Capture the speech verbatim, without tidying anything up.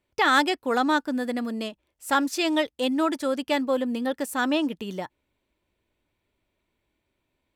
ആകെ കുളമാക്കുന്നതിന് മുന്നേ സംശയങ്ങൾ എന്നോട് ചോദിക്കാൻ പോലും നിങ്ങൾക്ക് സമയം കിട്ടിയില്ല.